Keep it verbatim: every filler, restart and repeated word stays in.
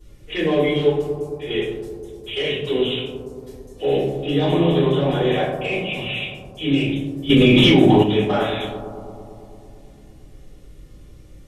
Que no ha habido eh, gestos o, digámoslo de otra manera, hechos inequívocos de paz.